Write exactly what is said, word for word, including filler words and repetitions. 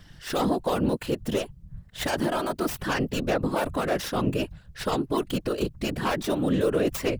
সহকর্মক্ষেত্রে সাধারণত স্থানটি ব্যবহার করার সঙ্গে সম্পর্কিত একটি ধার্য মূল্য রয়েছে।